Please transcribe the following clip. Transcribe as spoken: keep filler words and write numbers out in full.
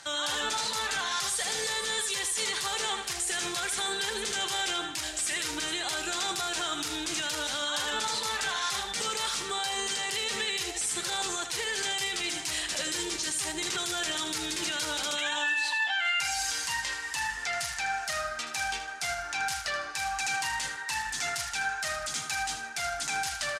Senden özgesi haram, sen varsan ben de varım. Sevmeni aram aram ya. Bırakma ellerimi, sıkarla tellerimi, ölünce senin olarım ya.